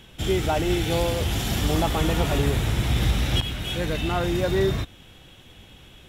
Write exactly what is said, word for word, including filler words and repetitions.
की गाड़ी जो मुंडा पांडे पे खड़ी है, ये घटना हुई है अभी